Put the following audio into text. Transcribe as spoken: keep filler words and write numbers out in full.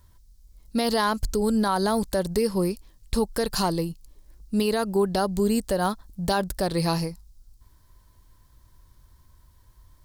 ਮੈਂ ਰੈਂਪ ਤੋਂ ਨਾਲਾਂ ਉਤਰਦੇ ਹੋਏ ਠੋਕਰ ਖਾ ਲਈ। ਮੇਰਾ ਗੋਡਾ ਬੁਰੀ ਤਰ੍ਹਾਂ ਦਰਦ ਕਰ ਰਿਹਾ ਹੈ।